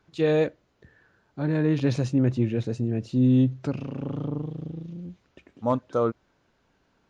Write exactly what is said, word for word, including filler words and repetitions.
Ok. Allez, allez, je laisse la cinématique, je laisse la cinématique. Mental.